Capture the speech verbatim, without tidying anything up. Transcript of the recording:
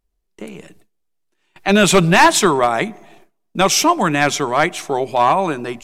dead. And as a Nazirite, now some were Nazirites for a while and they